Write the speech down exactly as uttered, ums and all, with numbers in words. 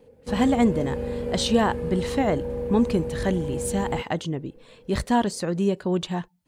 فهل عندنا أشياء بالفعل ممكن تخلي سائح أجنبي يختار السعودية كوجهة؟